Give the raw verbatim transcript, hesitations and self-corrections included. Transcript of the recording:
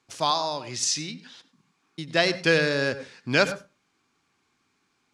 fort ici, d'être euh, neuf.